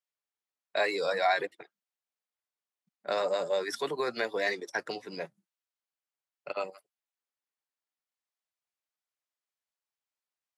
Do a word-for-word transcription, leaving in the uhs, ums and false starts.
أيوه، أيوه عارفها. آه، آه، آه، بيدخلوا جوّه دماغه يعني بيتحكموا في دماغه. آه.